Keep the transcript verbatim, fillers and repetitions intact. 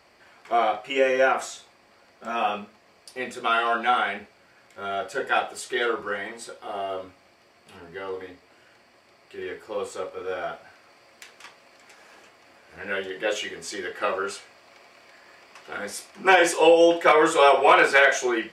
uh, P A Fs um, into my R nine. Uh, took out the scatter brains. Um, there we go. Let me give you a close-up of that. I know you guess you can see the covers. Nice, nice old covers. Uh, one is actually